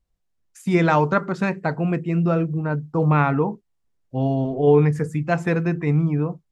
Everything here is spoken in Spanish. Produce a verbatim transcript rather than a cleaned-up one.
si la otra persona está cometiendo algún acto malo o, o necesita ser detenido,